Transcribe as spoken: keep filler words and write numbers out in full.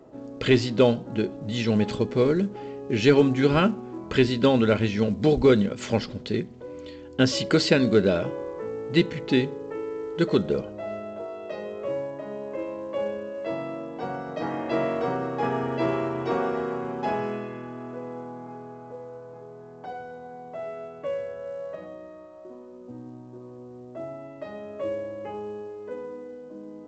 président de Dijon Métropole, Jérôme Durin, président de la région Bourgogne-Franche-Comté, ainsi qu'Océane Godard, députée de Côte-d'Or.